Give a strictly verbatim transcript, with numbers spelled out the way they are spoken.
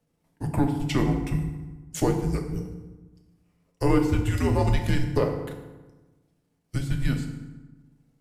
recruited the Channel to fight in that war. And I said, do you know how many came back? They said, yes.